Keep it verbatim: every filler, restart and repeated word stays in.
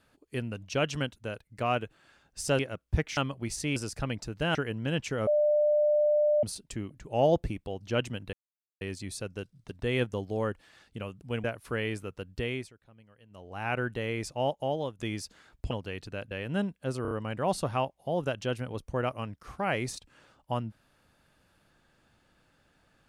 In the judgment that God says, a picture we see is coming to them in miniature of to to all people, judgment day. As you said, that the day of the Lord, you know, when that phrase that the days are coming or in the latter days, all, all of these point day to that day. And then as a reminder also how all of that judgment was poured out on Christ on